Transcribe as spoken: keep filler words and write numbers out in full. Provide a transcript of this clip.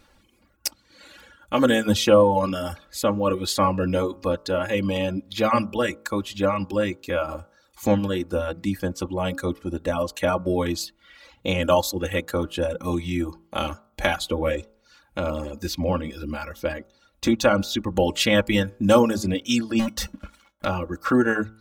I'm going to end the show on a, somewhat of a somber note, but uh, hey, man, John Blake, Coach John Blake, uh, formerly the defensive line coach for the Dallas Cowboys and also the head coach at O U, uh, passed away uh, this morning, as a matter of fact. Two-time Super Bowl champion, known as an elite uh, recruiter,